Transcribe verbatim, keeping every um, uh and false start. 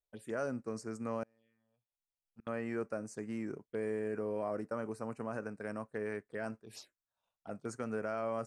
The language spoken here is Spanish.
universidad, entonces no he, no he ido tan seguido, pero ahorita me gusta mucho más el entreno que, que antes. Antes cuando era más